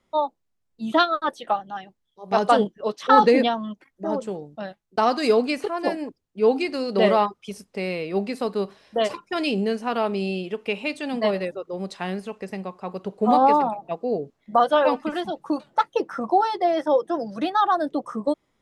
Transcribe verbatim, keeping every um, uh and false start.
어, 이상하지가 않아요. 아, 맞아. 약간 어, 어, 차 내, 그냥 타고, 맞아. 네, 나도 여기 그쵸? 사는, 여기도 네, 너랑 비슷해. 여기서도 네, 차 편이 있는 사람이 이렇게 해주는 거에 네. 대해서 너무 자연스럽게 생각하고 더 고맙게 아, 생각하고 맞아요. 그냥 비슷. 그래서 그, 딱히 그거에 대해서 좀 우리나라는 또 그거